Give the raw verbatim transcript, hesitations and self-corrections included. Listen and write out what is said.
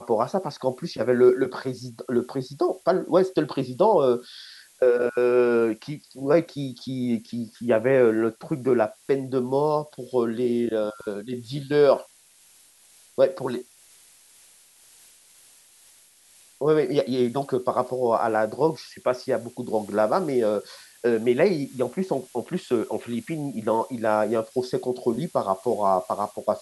rapport à ça, parce qu'en plus, il y avait le, le président, le président, pas le- ouais, c'était le président euh, euh, qui, ouais, qui, qui, qui, qui avait euh, le truc de la peine de mort pour euh, les, euh, les dealers. Ouais, pour les, ouais, ouais, et, et donc, euh, par rapport à la drogue, je sais pas s'il y a beaucoup de drogue là-bas, mais, euh, euh, mais là, il, il- en plus, en, en plus euh, en Philippines, il, en- il a, il y a un procès contre lui par rapport à, par rapport à